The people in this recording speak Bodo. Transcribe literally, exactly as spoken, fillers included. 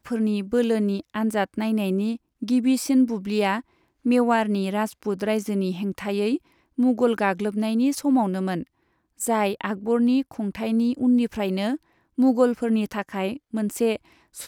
राजपुतफोरनि बोलोनि आनजाद नायनायनि गिबिसिन बुब्लिया मेवाड़नि राजपुत रायजोनि हेंथायै मुगल गाग्लोबनायनि समावनोमोन, जाय आकबरनि खुंथायनि उननिफ्रायनो मुगलफोरनि थाखाय मोनसे